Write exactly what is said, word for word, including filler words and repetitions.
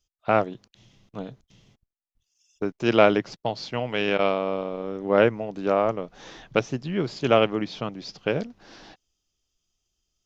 Ah oui, ouais. C'était là l'expansion, mais euh, ouais, mondiale. Bah, c'est dû aussi à la révolution industrielle.